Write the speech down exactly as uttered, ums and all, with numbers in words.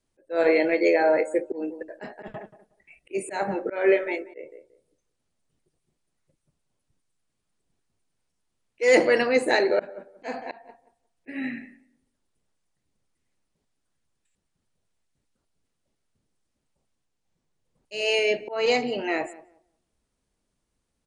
Todavía no he llegado a ese punto. Quizás, muy probablemente. Que después no me salgo. Eh, voy al gimnasio.